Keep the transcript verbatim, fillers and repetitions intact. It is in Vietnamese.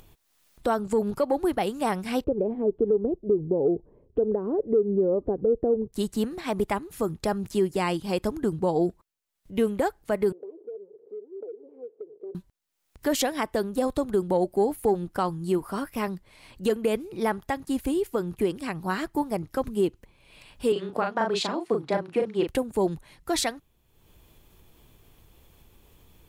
Toàn vùng có bốn mươi bảy nghìn hai trăm lẻ hai ki lô mét đường bộ, trong đó đường nhựa và bê tông chỉ chiếm hai mươi tám phần trăm chiều dài hệ thống đường bộ. Đường đất và đường đá dầm chiếm bảy mươi hai phần trăm. Cơ sở hạ tầng giao thông đường bộ của vùng còn nhiều khó khăn, dẫn đến làm tăng chi phí vận chuyển hàng hóa của ngành công nghiệp. Hiện khoảng ba mươi sáu phần trăm doanh nghiệp trong vùng có sẵn